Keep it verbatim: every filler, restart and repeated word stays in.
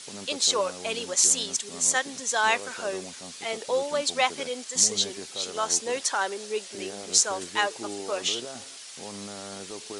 In short, Ellie was seized with a sudden desire for home, and always rapid in decision, she lost no time in wriggling herself out of the bush.